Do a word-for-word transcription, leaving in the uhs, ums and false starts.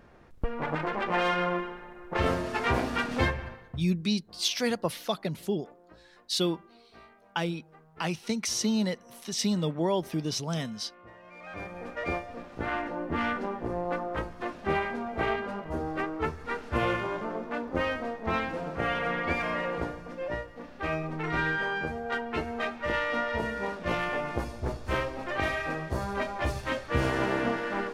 You'd be straight up a fucking fool. So I I think seeing it, seeing the world through this lens.